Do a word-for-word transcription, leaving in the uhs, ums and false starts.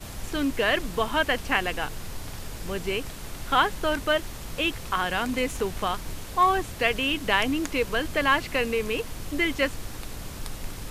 سن کر بہت اچھا لگا۔ مجھے خاص طور پر ایک آرام دہ صوفہ اور اسٹڈی ڈائننگ ٹیبل تلاش کرنے میں دلچسپی